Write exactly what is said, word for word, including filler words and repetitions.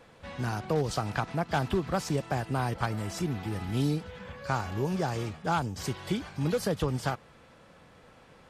นาโต้สั่งขับนักการทูตรัสเซียแปดนายภายในสิ้นเดือนนี้ข้าหลวงใหญ่ด้านสิทธิมนุษยชนสัก